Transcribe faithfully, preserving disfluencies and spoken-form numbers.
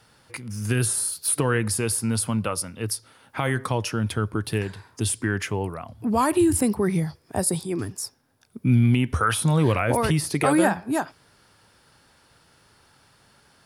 this story exists and this one doesn't. It's how your culture interpreted the spiritual realm. Why do you think we're here as a humans? Me personally, what I've or, pieced together? Oh, yeah, yeah.